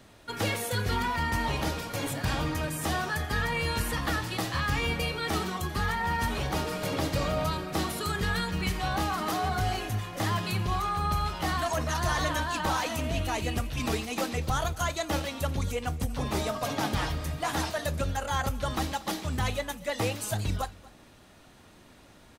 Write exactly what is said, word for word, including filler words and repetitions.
Ng Pinoy, ngayon ay parang kaya na rin lamuyin ang pumunoy ang pagtanga. Lahat talagang nararamdaman na patunayan ang galing sa iba't